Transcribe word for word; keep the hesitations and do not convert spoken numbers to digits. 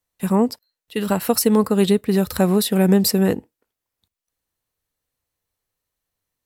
différentes, tu devras forcément corriger plusieurs travaux sur la même semaine.